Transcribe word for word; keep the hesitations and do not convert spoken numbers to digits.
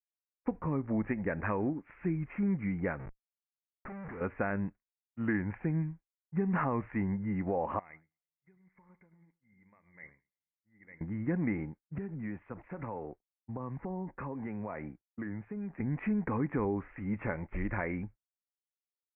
覆蓋戶籍人口四千餘人。通過山聯聲因孝善而和諧，因花燈而聞名。二零二一年一月十七號，萬科確認為聯聲整村改造市場主體。